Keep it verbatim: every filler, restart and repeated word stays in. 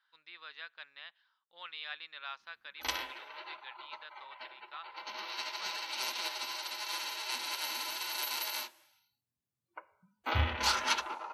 उंदी वजह कन्नै होने आह्ली निराशा करी बंगलुरु दे गड्डियें दा तौर तरीका